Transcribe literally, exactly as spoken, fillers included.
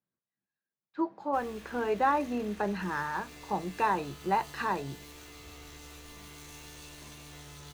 ทุกคนเคยได้ยินปัญหาของไก่และไข่